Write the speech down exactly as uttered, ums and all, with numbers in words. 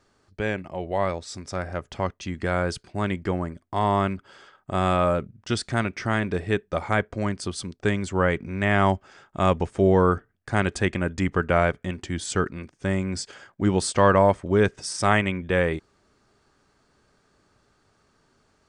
Been a while since I have talked to you guys, plenty going on. Uh, just kind of trying to hit the high points of some things right now uh, before kind of taking a deeper dive into certain things. We will start off with signing day.